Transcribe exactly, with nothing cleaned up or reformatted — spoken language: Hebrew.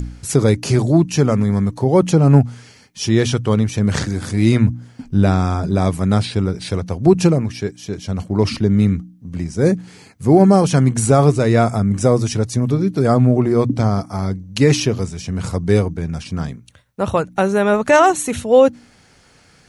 חוסר ההיכרות שלנו עם המקורות שלנו, שיש הטוענים שהם הכרחיים לה, להבנה של, של התרבות שלנו, ש, ש, שאנחנו לא שלמים בלי זה. והוא אמר שהמגזר הזה היה, המגזר הזה של הציונות הדתית היה אמור להיות הגשר הזה שמחבר בין השניים. נכון. אז מבקר הספרות